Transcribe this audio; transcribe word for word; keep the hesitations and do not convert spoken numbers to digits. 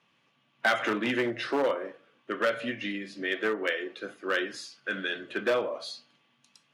After leaving Troy, the refugees made their way to Thrace and then to Delos.